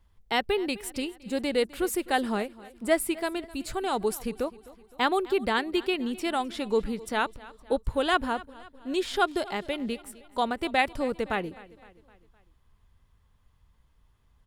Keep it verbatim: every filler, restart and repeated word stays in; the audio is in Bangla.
অ্যাপেণ্ডিক্সটি যদি রেট্রোসিকাল হয়, যা সিকামের পিছনে অবস্থিত, এমনকি ডান দিকের নিচের অংশে গভীর চাপ ও ফোলাভাব নিঃশব্দ অ্যাপেণ্ডিক্স কমাতে ব্যর্থ হতে পারে।